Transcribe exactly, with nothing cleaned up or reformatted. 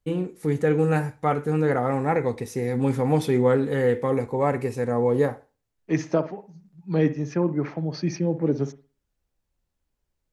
Y fuiste a algunas partes donde grabaron Narcos, que sí es muy famoso, igual eh, Pablo Escobar, que se grabó allá. Está, fo- Medellín se volvió famosísimo por esas